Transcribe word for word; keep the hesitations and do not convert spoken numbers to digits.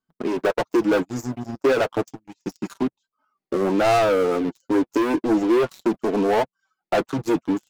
et d'apporter de la visibilité à la pratique du six-foot, on a euh, souhaité ouvrir ce tournoi à toutes et tous.